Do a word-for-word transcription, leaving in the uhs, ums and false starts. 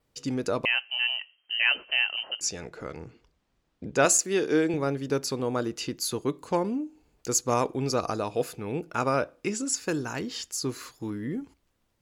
die Mitarbeiter können. Dass wir irgendwann wieder zur Normalität zurückkommen, das war unser aller Hoffnung, aber ist es vielleicht zu früh?